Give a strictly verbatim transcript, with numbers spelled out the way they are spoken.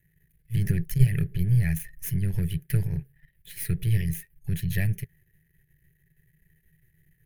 Vidoti el opinias, sinjoro Viktoro, ĝi sopiris, ruĝiĝante.